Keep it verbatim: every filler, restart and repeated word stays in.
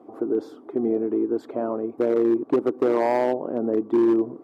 for this community, this county. They give it their all, and they do